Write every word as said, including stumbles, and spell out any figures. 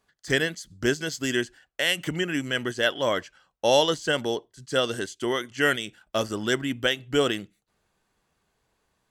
Tenants, business leaders, and community members at large all assembled to tell the historic journey of the Liberty Bank building